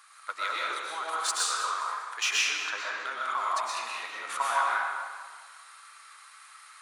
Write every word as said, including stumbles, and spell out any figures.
but the owner's wife was still alive, for she had taken no part in kindling the fire.